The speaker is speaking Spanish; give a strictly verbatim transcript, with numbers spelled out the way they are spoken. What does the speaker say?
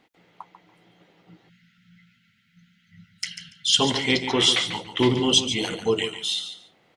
Son gecos nocturnos y arbóreos.